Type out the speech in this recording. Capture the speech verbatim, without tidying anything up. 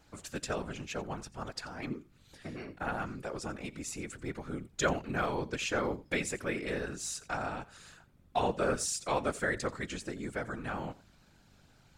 the television show Once Upon a Time. Mm-hmm. Um, that was on A B C. For people who don't know, the show basically is uh, all the all the fairy tale creatures that you've ever known